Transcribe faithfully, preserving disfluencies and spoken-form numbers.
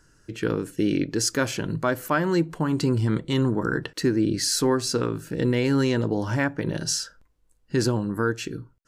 of the discussion by finally pointing him inward to the source of inalienable happiness, his own virtue.